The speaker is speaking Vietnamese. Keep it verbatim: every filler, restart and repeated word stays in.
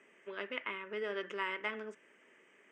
Mọi người biết, à, bây giờ là là đang nâng